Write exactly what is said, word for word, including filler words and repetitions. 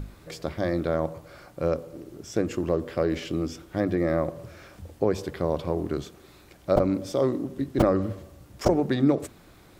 To hand out uh, central locations, handing out Oyster card holders. Um, so, you know, probably not